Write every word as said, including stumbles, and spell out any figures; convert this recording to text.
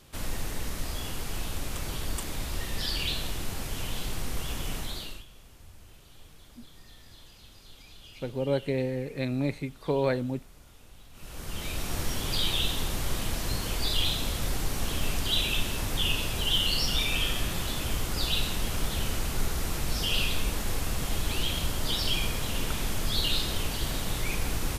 Recuerda que en México hay mucho